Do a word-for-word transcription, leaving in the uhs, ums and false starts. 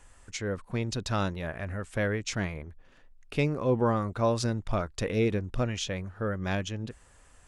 of Queen Titania and her fairy train, King Oberon calls in Puck to aid in punishing her imagined